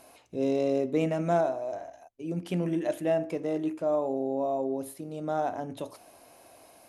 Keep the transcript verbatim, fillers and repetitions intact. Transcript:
آآ بينما يمكن للأفلام كذلك و والسينما أن تق